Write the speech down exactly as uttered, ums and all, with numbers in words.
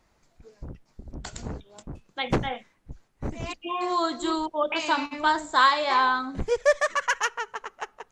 Setuju, itu sampah sayang.